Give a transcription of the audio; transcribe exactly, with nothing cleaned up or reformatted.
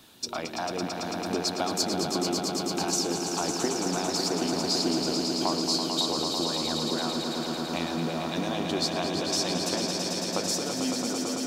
I added this bouncing the boom acid. I created a mask that you can see the parts sort of laying on the ground, and uh, and then I just added that same tint, but instead of using the